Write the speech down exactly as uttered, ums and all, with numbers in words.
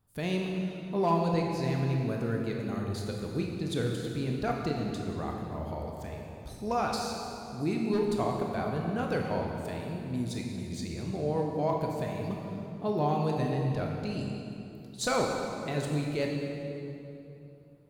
Fame, along with examining whether a given artist of the week deserves to be inducted into the Rock and Roll Hall of Fame. Plus, we will talk about another Hall of Fame, Music Museum, or Walk of Fame, along with an inductee. So, as we get